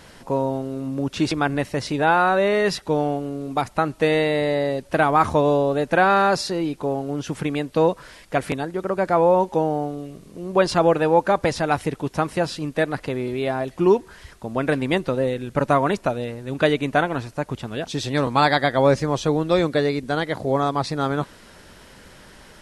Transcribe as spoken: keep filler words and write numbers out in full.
con muchísimas necesidades, con bastante trabajo detrás y con un sufrimiento que al final yo creo que acabó con un buen sabor de boca pese a las circunstancias internas que vivía el club, con buen rendimiento del protagonista, de, de un Calle Quintana que nos está escuchando ya. Sí, señor, un Málaga que acabó decimosegundo y un Calle Quintana que jugó nada más y nada menos